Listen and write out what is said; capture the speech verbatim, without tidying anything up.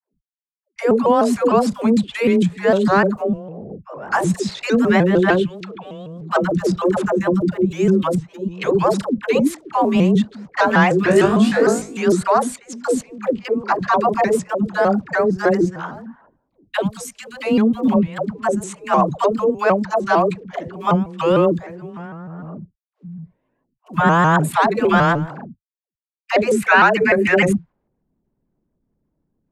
Eu gosto, eu gosto muito de de viajar com assistindo, né, viajar junto com quando a pessoa tá fazendo turismo, assim. Eu gosto principalmente dos canais, mas eu não eu só assisto, assim, porque acaba aparecendo pra pra visualizar. Eu não tô seguindo nenhum no momento, mas assim, ó, quando é um casal que pega uma van, pega uma uma, sabe, uma pega a estrada e vai vendo a es